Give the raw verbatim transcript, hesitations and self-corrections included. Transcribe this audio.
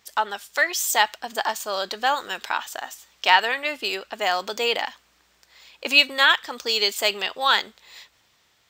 On the first step of the S L O development process, gather and review available data. If you've not completed segment one,